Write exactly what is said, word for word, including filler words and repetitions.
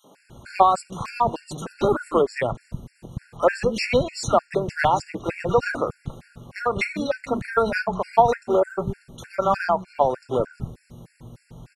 causing problems to deliver, for example. President Shane Stockton asked to deliver. Or maybe I'm comparing alcoholic liver to a non-alcoholic liver.